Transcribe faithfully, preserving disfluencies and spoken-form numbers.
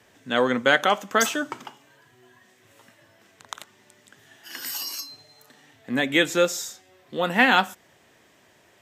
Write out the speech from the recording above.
Now we're going to back off the pressure. And that gives us one half